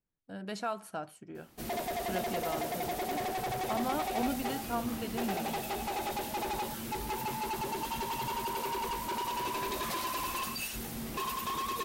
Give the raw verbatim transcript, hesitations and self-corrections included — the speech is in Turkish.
beş altı saat sürüyor. Trafiğe bağlı tabii ki. Ama onu bile tahammül edemiyorum.